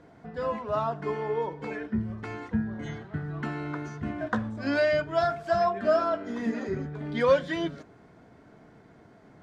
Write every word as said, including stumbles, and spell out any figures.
Teu lado, lembra a saudade que hoje